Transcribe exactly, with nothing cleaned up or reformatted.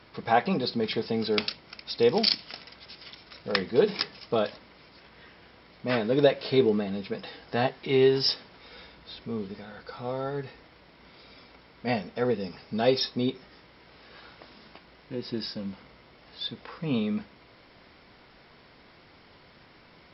for packing, just to make sure things are stable. Very good. But man, look at that cable management. That is smooth. We got our card. Man, everything nice, neat. This is some supreme